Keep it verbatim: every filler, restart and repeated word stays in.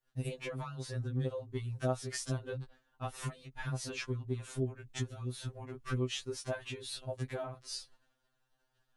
the intervals in the middle being thus extended, a free passage will be afforded to those who would approach the statues of the gods.